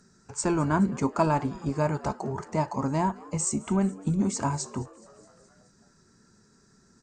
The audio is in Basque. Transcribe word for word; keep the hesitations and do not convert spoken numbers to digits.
Bartzelonan jokalari igarotako urteak ordea ez zituen inoiz ahaztu.